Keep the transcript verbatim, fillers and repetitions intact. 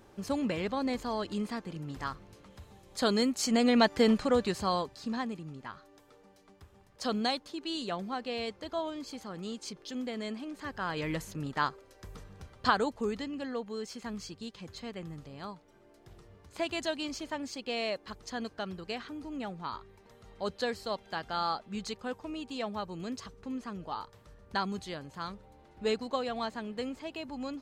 방송 멜번에서 인사드립니다. 저는 진행을 맡은 프로듀서 김하늘입니다. 전날 티비 영화계의 뜨거운 시선이 집중되는 행사가 열렸습니다. 바로 골든글로브 시상식이 개최됐는데요. 세계적인 시상식에 박찬욱 감독의 한국 영화, 어쩔 수 없다가 뮤지컬 코미디 영화 부문 작품상과 나무주연상, 외국어 영화상 등 세 개 부문